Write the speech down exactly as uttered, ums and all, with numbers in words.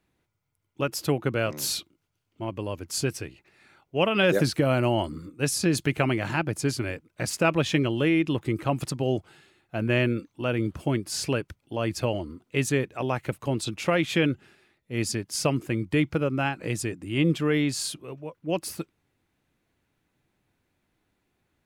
Let's talk about mm. my beloved City. What on earth yep. is going on? This is becoming a habit, isn't it? Establishing a lead, looking comfortable, and then letting points slip late on. Is it a lack of concentration? Is it something deeper than that? Is it the injuries? What, what's the...